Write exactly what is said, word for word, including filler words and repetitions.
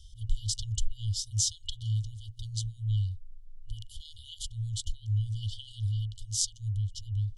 I passed him twice and seemed to gather that things were well, but Quinn afterwards told me that he had had considerable trouble.